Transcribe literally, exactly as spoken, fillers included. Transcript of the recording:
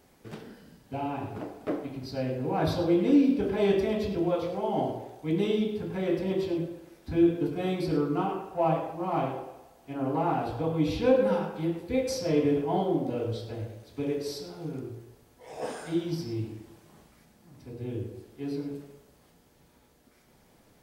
die. You can save your life. So we need to pay attention to what's wrong. We need to pay attention to the things that are not quite right in our lives. But we should not get fixated on those things. But it's so easy to do, isn't it?